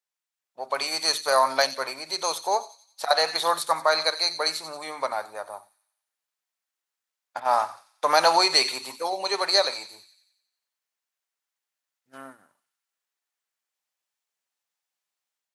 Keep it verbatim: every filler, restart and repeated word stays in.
वो पड़ी हुई थी इस पे, ऑनलाइन पड़ी हुई थी, तो उसको सारे एपिसोड्स कंपाइल करके एक बड़ी सी मूवी में बना दिया था। हाँ, तो मैंने वही देखी थी, तो वो मुझे बढ़िया लगी थी। हम्म।